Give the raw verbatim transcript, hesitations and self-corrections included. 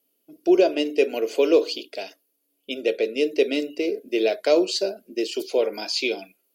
puramente morfológica, independientemente de la causa de su formación.